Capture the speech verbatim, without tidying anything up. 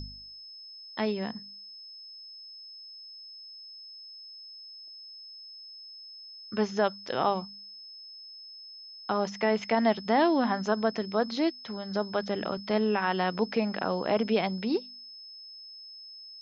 ايوه. بالظبط اه. اه سكاي سكانر ده، وهنظبط البادجت ونظبط الاوتيل على بوكينج او اير بي ان بي.